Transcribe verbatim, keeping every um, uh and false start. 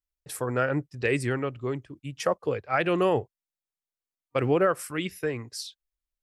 for ninety days, you're not going to eat chocolate. I don't know. But what are three things